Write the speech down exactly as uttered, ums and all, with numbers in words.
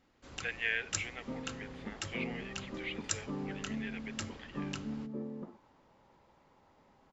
Daniel, jeune apprenti médecin, rejoint une équipe de chasseurs pour éliminer la bête meurtrière.